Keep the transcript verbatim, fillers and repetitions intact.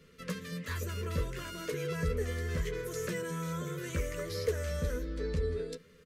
Tá só provocando me bater. Você não me deixa.